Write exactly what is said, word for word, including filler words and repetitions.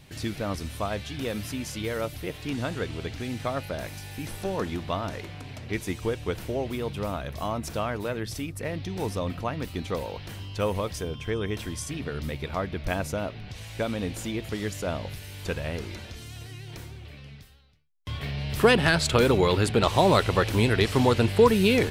two thousand five G M C Sierra fifteen hundred with a clean Carfax before you buy. It's equipped with four-wheel drive, OnStar leather seats, and dual-zone climate control. Tow hooks and a trailer hitch receiver make it hard to pass up. Come in and see it for yourself today. Fred Haas Toyota World has been a hallmark of our community for more than forty years.